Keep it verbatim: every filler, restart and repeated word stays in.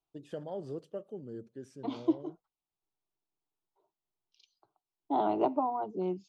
Tem que chamar os outros para comer, porque senão. Não, mas é bom às vezes.